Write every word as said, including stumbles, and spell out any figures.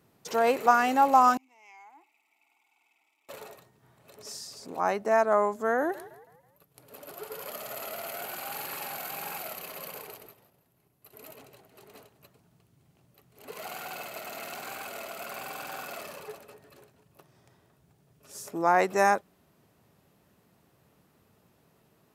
Straight line along there. Slide that over. Slide that